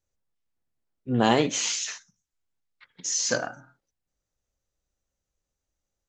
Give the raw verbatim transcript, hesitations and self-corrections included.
Nice. Esa.